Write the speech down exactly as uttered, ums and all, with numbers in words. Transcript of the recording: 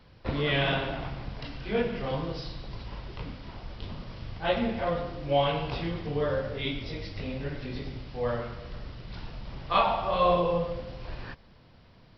Yeah. Do you have drums? I can count one, two, four, eight, sixteen, thirty-two, sixty-four. Uh oh.